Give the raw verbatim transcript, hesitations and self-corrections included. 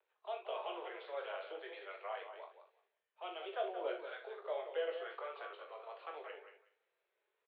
Antaa Hanurin soida ja Stubbingille raipua. Hanna, mitä luulet, kuinka kauan Perssonin kansanedustajat ottavat Hanurin?